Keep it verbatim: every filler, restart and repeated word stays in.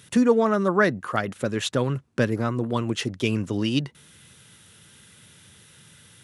Two to one on the red, cried Featherstone, betting on the one which had gained the lead.